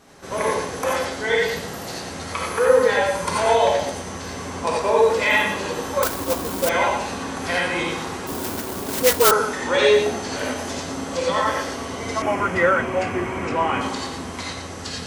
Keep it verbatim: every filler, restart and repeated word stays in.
Raise his arm. Come over here and hold these two lines.